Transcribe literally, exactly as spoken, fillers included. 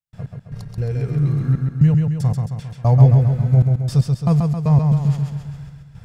Le, le, le, le mur, mur, enfin, enfin, alors bon, bon, bon, bon, bon, ça, ça, ça, va, va, va, va.